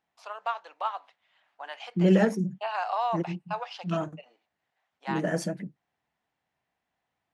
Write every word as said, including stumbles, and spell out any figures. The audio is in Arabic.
أسرار بعض البعض، وأنا الحتّة دي للأسف. باحسّها آه، باحسّها وِحشة آه. جدًا. يعني للأسف.